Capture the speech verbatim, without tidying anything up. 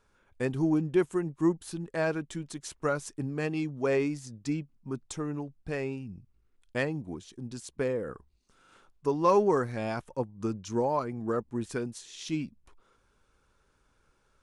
and who in different groups and attitudes express in many ways deep maternal pain, anguish, and despair. The lower half of the drawing represents sheep,